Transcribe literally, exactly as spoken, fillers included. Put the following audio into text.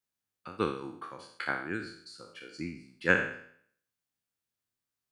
Other low-cost carriers, such as EasyJet,